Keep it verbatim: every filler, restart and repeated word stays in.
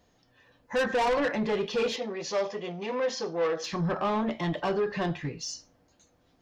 Her valor and dedication resulted in numerous awards from her own and other countries.